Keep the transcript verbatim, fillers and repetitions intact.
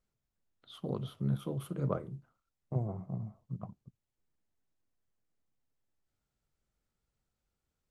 そうですね。そうすればいい。うんうん